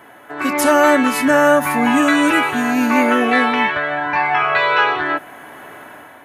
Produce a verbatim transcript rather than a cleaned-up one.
The time is now for you to heal.